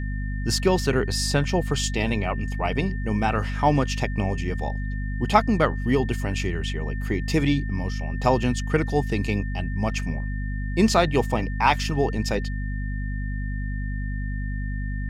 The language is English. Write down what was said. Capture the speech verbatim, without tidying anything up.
The skills that are essential for standing out and thriving, no matter how much technology evolved. We're talking about real differentiators here, like creativity, emotional intelligence, critical thinking, and much more. Inside, you'll find actionable insights